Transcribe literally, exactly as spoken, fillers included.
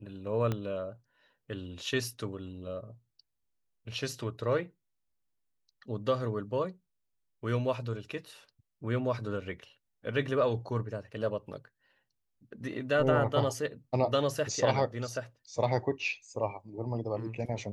اللي هو ال- الشيست وال الشيست والتراي والظهر والباي، ويوم واحده للكتف، ويوم واحده للرجل. الرجل بقى والكور بتاعتك اللي هي بطنك. دي- ده هو ده انا ده فاهم. نصيح انا ده نصيحتي انا الصراحه دي نصيحتي. الصراحه يا كوتش، الصراحه من غير ما اكذب عليك مم. يعني، عشان